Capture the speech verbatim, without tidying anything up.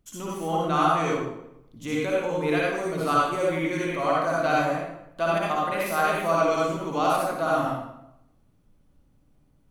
ਨੂੰ ਫੋਨ ਨਾ ਦਿਓ। ਜੇਕਰ ਉਹ ਮੇਰਾ ਕੋਈ ਮਜ਼ਾਕੀਆ ਵੀਡੀਓ ਰਿਕਾਰਡ ਕਰਦਾ ਹੈ ਤਾਂ ਮੈਂ ਆਪਣੇ ਸਾਰੇ ਫਾਲੋਅਰਜ਼ ਨੂੰ ਗਵਾ ਸਕਦਾ ਹਾਂ।